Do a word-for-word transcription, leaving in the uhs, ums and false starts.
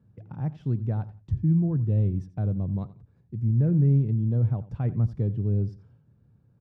I actually got two more days out of my month. If you know me and you know how tight my schedule is,